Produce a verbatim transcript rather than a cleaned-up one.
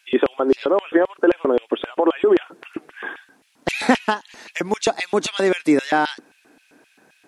Y según me han dicho, no, pues mira por teléfono, digo, pues será por la lluvia. es mucho es mucho más divertido, ya